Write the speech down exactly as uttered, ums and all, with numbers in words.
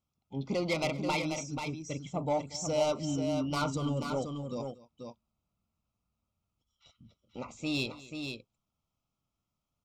Non credo di aver mai visto, mai visto per chi fa box un naso non rotto. rotto. Ma sì, ma sì.